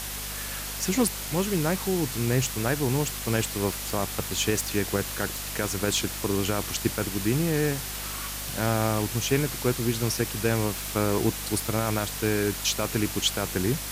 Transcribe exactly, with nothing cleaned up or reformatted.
Всъщност, може би най-хубавото нещо, най-вълнуващото нещо в това пътешествие, което, както ти каза, вече продължава почти пет години, е а, отношението, което виждам всеки ден в, а, от, от страна на нашите читатели и почитатели.